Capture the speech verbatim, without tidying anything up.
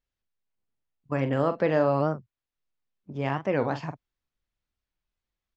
Bueno, pero ya, pero vas a,